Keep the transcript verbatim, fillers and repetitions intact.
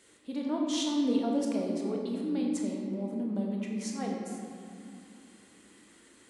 He did not shun the other's gaze or even maintain more than a momentary silence.